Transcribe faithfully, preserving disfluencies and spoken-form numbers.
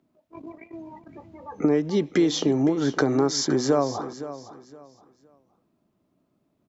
найди песню музыка нас связала